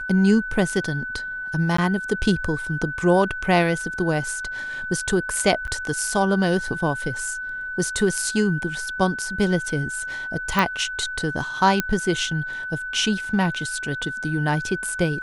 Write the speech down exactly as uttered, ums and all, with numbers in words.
A new president, a man of the people from the broad prairies of the West, was to accept the solemn oath of office, was to assume the responsibilities attached to the high position of Chief Magistrate of the United States.